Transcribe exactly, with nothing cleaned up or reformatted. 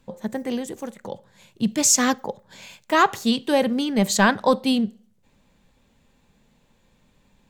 θα ήταν τελείως διαφορετικό. Είπε σάκο. Κάποιοι το ερμήνευσαν ότι